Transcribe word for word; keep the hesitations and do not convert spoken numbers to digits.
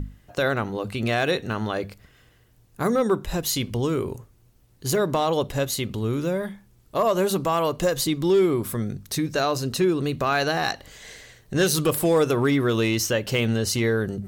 there and I'm looking at it and I'm like, I remember Pepsi Blue. Is there a bottle of Pepsi Blue there? Oh, there's a bottle of Pepsi Blue from two thousand two. Let me buy that. And this is before the re-release that came this year in